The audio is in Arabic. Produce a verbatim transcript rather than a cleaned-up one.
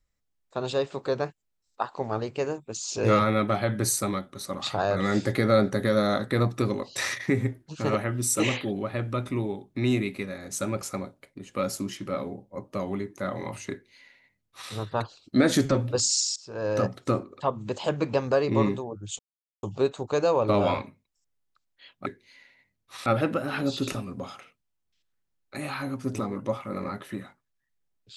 فانا شايفه كده، احكم عليه كده بس. لا انا بحب السمك مش بصراحة. انا انت عارف. كده انت كده كده بتغلط. انا بحب السمك وبحب اكله ميري كده، يعني سمك سمك، مش بقى سوشي بقى وقطعوا لي بتاع وما اعرفش إيه. انا فاهم. ماشي طب. بس آه، طب طب. طب بتحب الجمبري مم. برضو والسبيط وكده ولا؟ طبعا. انا بحب اي حاجة بتطلع من البحر. اي حاجة بتطلع من البحر انا معاك فيها.